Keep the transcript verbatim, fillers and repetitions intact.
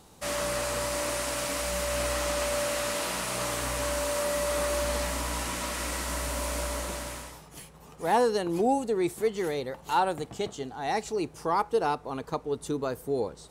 Rather than move the refrigerator out of the kitchen, I actually propped it up on a couple of two by fours.